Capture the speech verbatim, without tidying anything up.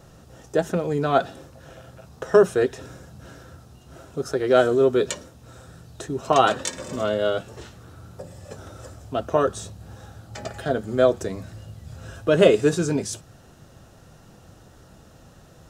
Definitely not perfect. Looks like I got a little bit too hot. My uh, my parts are kind of melting. But hey, this is an exp